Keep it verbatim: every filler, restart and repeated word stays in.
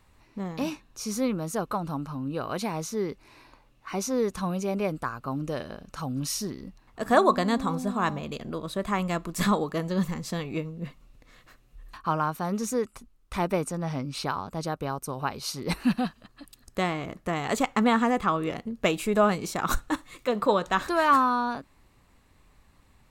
哎、嗯，其实你们是有共同朋友，而且还是还是同一间店打工的同事。呃、可是我跟那同事后来没联络，所以他应该不知道我跟这个男生的渊源。好啦，反正就是台北真的很小，大家不要做坏事。对对，而且啊没有，他在桃园，北区都很小，更扩大。对啊。